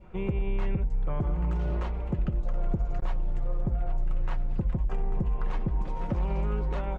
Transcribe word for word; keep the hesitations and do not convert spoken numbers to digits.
in the dark. Who's that